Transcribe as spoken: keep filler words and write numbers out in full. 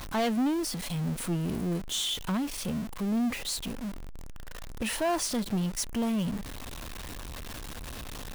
I have news of him for you which I think will interest you. But first let me explain.